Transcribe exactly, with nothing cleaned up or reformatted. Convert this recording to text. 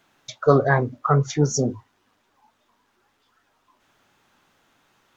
and confusing.